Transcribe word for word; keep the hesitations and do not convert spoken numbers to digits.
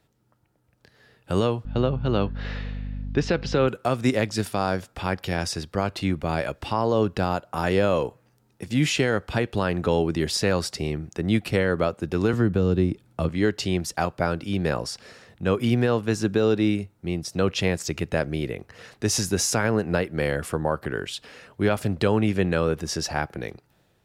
Hello, hello, hello. This episode of the Exit five podcast is brought to you by Apollo dot io. If you share a pipeline goal with your sales team, then you care about the deliverability of your team's outbound emails. No email visibility means no chance to get that meeting. This is the silent nightmare for marketers. We often don't even know that this is happening.